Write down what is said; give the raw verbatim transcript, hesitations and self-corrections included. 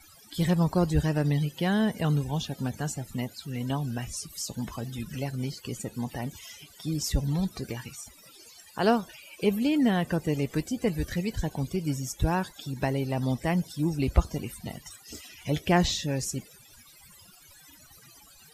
qui rêve encore du rêve américain et en ouvrant chaque matin sa fenêtre sous l'énorme massif sombre du Glernich, qui est cette montagne qui surmonte Garis. Alors, Evelyne, quand elle est petite, elle veut très vite raconter des histoires qui balayent la montagne, qui ouvrent les portes et les fenêtres. Elle cache ses